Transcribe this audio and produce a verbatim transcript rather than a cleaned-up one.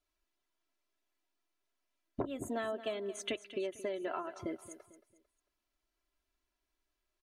He is now again strictly a solo artist.